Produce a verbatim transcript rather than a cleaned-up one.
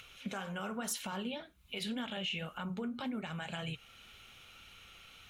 del Nord-Westfàlia és una regió amb un panorama religiós